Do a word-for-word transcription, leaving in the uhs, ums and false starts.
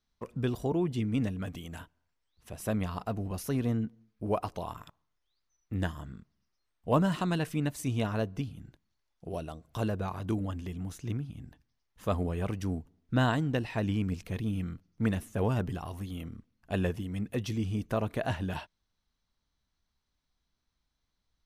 بالخروج من المدينة، فسمع أبو بصير وأطاع. نعم، وما حمل في نفسه على الدين، ولا انقلب عدوا للمسلمين، فهو يرجو ما عند الحليم الكريم من الثواب العظيم الذي من أجله ترك أهله